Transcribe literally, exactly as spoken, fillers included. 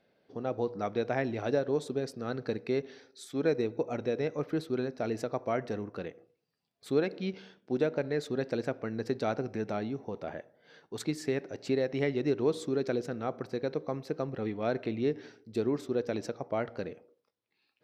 होना बहुत लाभ देता है। लिहाजा रोज़ सुबह स्नान करके सूर्य देव को अर्घ्य दें और फिर सूर्य चालीसा का पाठ जरूर करें। सूर्य की पूजा करने सूर्य चालीसा पढ़ने से जातक दीर्घायु होता है, उसकी सेहत अच्छी रहती है। यदि रोज़ सूर्य चालीसा ना पढ़ सके तो कम से कम रविवार के लिए जरूर सूर्य चालीसा का पाठ करें।